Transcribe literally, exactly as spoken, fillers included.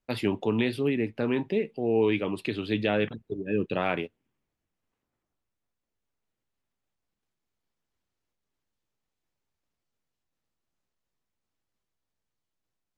relación con eso directamente o digamos que eso se ya dependería de otra área?